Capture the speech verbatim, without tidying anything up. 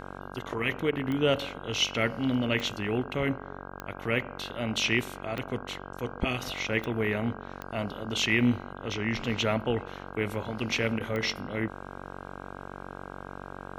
The correct way to do that is starting in the likes of the Old Town, a correct and safe, adequate footpath, cycleway in, and the same, as I used an example, we have a one hundred seventy house now